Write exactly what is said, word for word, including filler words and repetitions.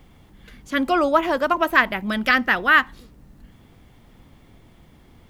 ฉันก็รู้ว่าเธอก็ต้องประสาทแดกเหมือนกันแต่ว่า